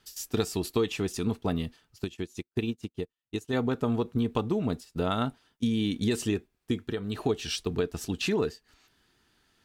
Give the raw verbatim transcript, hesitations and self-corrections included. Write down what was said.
стрессоустойчивости, ну, в плане устойчивости к критике. Если об этом вот не подумать, да, и если ты прям не хочешь, чтобы это случилось,